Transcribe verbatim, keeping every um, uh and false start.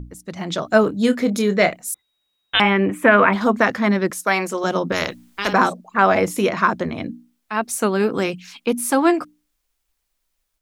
this potential, oh, you could do this. And so I hope that kind of explains a little bit about how I see it happening. Absolutely. It's so incredible.